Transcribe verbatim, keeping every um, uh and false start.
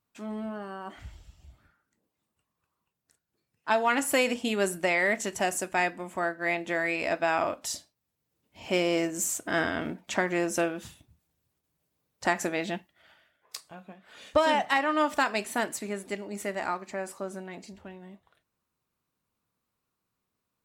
Mm. I want to say that he was there to testify before a grand jury about his um, charges of tax evasion. Okay. But so, I don't know if that makes sense, because didn't we say that Alcatraz closed in nineteen twenty-nine?